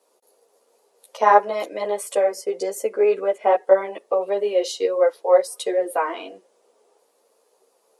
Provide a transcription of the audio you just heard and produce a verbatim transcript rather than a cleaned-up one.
Cabinet ministers who disagreed with Hepburn over the issue were forced to resign.